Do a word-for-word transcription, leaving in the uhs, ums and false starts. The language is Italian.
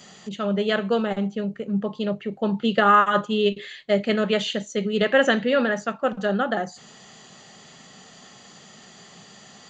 diciamo degli argomenti un, un pochino più complicati, eh, che non riesci a seguire. Per esempio, io me ne sto accorgendo adesso